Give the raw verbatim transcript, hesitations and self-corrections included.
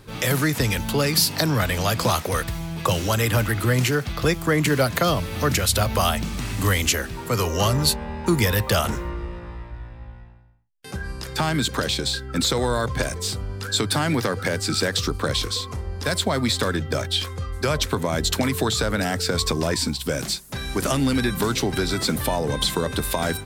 Everything in place and running like clockwork. Call one eight hundred Grainger, click Grainger dot com, or just stop by. Grainger, for the ones who get it done. Time is precious, and so are our pets. So time with our pets is extra precious. That's why we started Dutch. Dutch provides twenty-four seven access to licensed vets with unlimited virtual visits and follow-ups for up to five